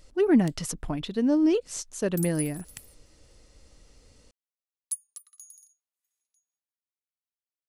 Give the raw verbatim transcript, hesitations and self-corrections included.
"We were not disappointed in the least," said Amelia.